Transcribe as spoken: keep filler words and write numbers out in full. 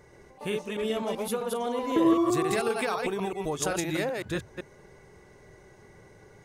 সেই প্ৰিমিয়াম অফিচত জমা নিদিয়ে যেতিয়ালৈকে আপুনি মোক পইচা নিদিয়ে